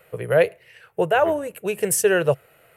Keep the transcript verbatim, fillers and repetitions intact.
movie, right? Well, that what we we consider the